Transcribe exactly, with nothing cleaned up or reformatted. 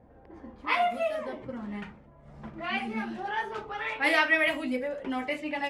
बहुत पुराना है। गाइस हम थोड़ा सा ऊपर आए। भाई आपने मेरे हुलिये पे नोटिस नहीं करना।